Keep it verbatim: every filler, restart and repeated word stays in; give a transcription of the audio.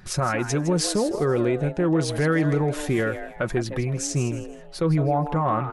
Besides, it was so early that there was very little fear of his being seen, so he walked on,